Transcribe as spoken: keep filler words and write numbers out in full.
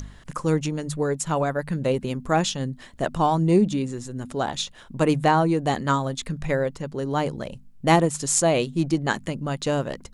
The clergyman's words, however, convey the impression that Paul knew Jesus in the flesh, but he valued that knowledge comparatively lightly. That is to say, he did not think much of it.